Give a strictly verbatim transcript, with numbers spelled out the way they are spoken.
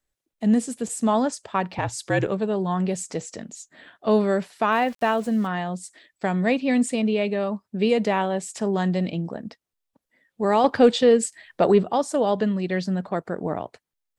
And this is the smallest podcast spread over the longest distance, over five thousand miles from right here in San Diego via Dallas to London, England. We're all coaches, but we've also all been leaders in the corporate world.